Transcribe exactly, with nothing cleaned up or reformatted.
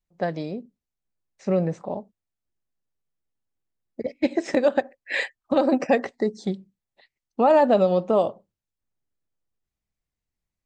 たりするんですか？え、すごい。本格的。マラダのもと、